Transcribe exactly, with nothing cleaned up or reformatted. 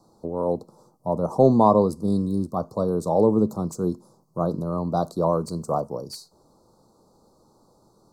world, while their home model is being used by players all over the country, right in their own backyards and driveways.